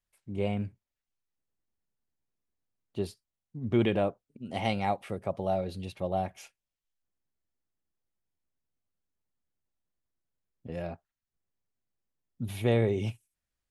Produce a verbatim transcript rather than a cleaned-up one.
game. Just boot it up, hang out for a couple hours, and just relax. Yeah. Very.